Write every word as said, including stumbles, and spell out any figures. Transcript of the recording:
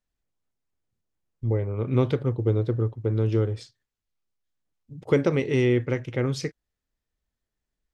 Bueno, no, no te preocupes, no te preocupes, no llores. Cuéntame, eh, ¿practicar un